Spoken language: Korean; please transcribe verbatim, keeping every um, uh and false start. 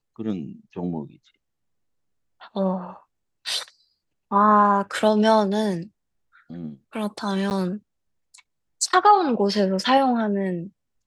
그런 종목이지. 어, 아, 그러면은, 음. 그렇다면, 차가운 곳에서 사용하는